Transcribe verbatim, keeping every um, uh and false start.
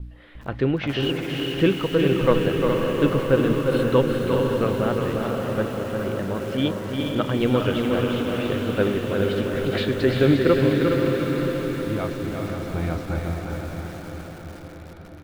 A ty musisz tylko pewien procent, tylko w pewnym stopniu zaznaczyć swojej emocji, no a nie możesz się zupełnie poleścić i krzyczeć do mikrofonu. Jasne, jasne, jasne, jasne.